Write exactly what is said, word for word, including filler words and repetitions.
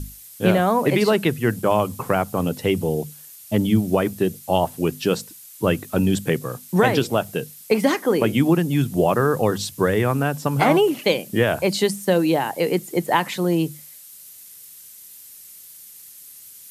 Yeah. You know? It'd be like if your dog crapped on a table and you wiped it off with just like a newspaper right. and just left it. Exactly. Like you wouldn't use water or spray on that somehow? Anything. Yeah. It's just so, yeah. It, it's it's actually...